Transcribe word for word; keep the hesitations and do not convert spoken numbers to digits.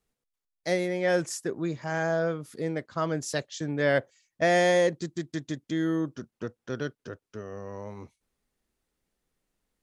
anything else that we have in the comment section there? Uh, do, do, do, do, do, do, do, do, do, do.